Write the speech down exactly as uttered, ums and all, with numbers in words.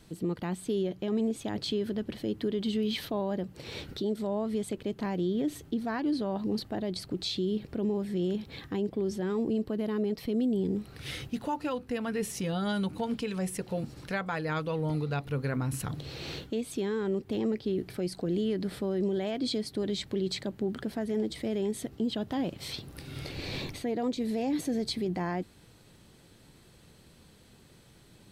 Democracia é uma iniciativa da Prefeitura de Juiz de Fora, que envolve as secretarias e vários órgãos para discutir, promover a inclusão e empoderamento feminino. E qual que é o tema desse ano? Como que ele vai ser trabalhado ao longo da programação? Esse ano, o tema que, que foi escolhido foi Mulheres Gestoras de Política Pública fazendo a diferença em J F. Serão diversas atividades